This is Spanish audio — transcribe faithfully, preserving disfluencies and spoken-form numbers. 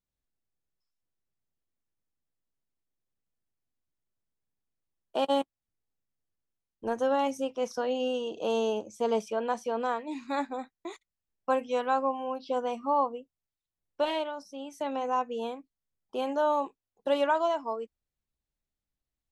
Eh, no te voy a decir que soy eh, selección nacional, porque yo lo hago mucho de hobby, pero sí se me da bien. Tiendo, pero yo lo hago de hobby.